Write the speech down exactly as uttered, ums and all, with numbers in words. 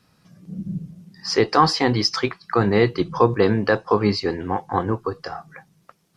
Cet ancien district connaît des problèmes d'approvisionnement en eau potable.